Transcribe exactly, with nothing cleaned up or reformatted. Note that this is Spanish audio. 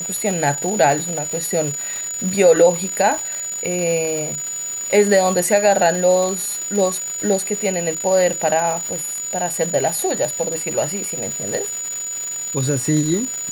cuestión natural, es una cuestión biológica, eh, es de donde se agarran los, los, los que tienen el poder para, pues, para hacer de las suyas, por decirlo así, ¿sí me entiendes? O sea, sí,